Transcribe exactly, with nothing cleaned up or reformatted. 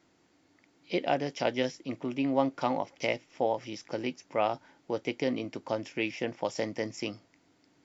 eight other charges including one count of theft for his colleague's bra were taken into consideration for sentencing